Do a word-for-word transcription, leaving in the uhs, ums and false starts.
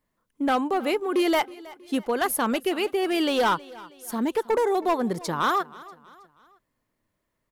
நம்பவே முடியல. இப்போலாம் சமைக்கவே தேவையில்லையா? சமைக்க கூட ரோபோ வந்துருச்சா?